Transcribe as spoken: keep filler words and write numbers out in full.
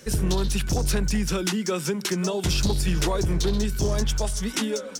neunzig Prozent dieser Liga sind genauso Schmutz wie Ryzen. Bin nicht so ein Spaß wie ihr.